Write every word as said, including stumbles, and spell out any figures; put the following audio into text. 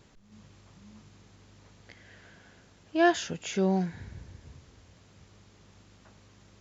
я шучу